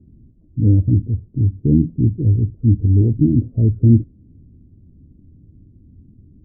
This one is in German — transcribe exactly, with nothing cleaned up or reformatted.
Während des Studiums blieb er sich zum Piloten und Fallschirmspringer